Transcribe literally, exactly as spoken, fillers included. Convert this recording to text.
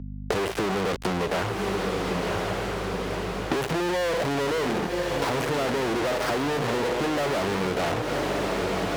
될 수 있는 것입니다. 예수님의 공로는 단순하게 우리가 자유를 받는 것뿐만이 아닙니다.